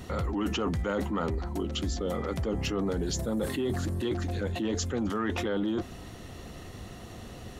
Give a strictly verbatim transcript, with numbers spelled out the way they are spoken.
uh, Roger Bergman, which is a, a Dutch journalist, and he, ex- he, ex- he explained very clearly